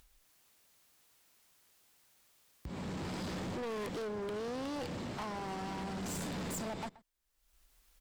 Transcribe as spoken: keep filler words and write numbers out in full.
Nah ini uh, selepas